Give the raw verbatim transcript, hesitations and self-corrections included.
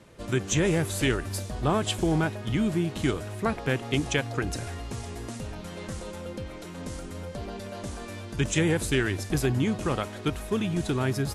The J F Series, large format U V cured flatbed inkjet printer. The J F Series is a new product that fully utilizes